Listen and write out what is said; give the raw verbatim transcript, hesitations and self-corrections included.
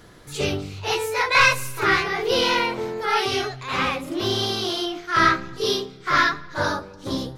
It's the best time of year for you and me. Ha, hee, ha, ho, hee,